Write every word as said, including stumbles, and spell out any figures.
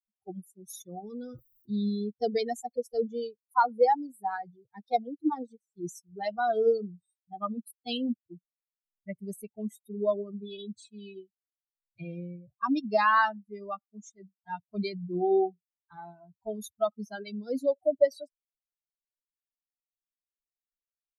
como funciona. E também nessa questão de fazer amizade. Aqui é muito mais difícil, leva anos, leva muito tempo para que você construa um ambiente é, amigável, acolhedor, a, com os próprios alemães ou com pessoas